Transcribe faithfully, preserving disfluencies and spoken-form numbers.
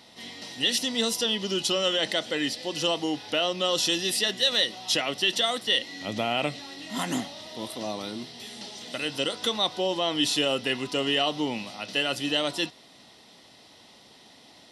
Dnešnými hostiami budú členovia kapely Spod žlabu Pelmel šesťdesiatdeväť. Čaute, čaute. Nazdar. Áno, pochválen. Pred rokom a pol vám vyšiel debutový album a teraz vydávate